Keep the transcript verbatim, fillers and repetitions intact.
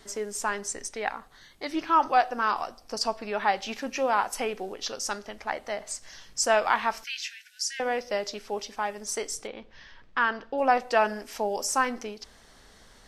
See the sine sixty R. If you can't work them out at the top of your head, you could draw out a table which looks something like this. So I have theta equals zero, thirty, forty-five and sixty, and all I've done for sine theta